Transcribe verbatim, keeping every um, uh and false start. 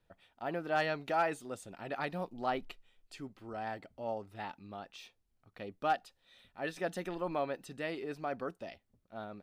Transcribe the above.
I know that I am. Guys, listen, I, I don't like to brag all that much, okay? But I just got to take a little moment. Today is my birthday. Um,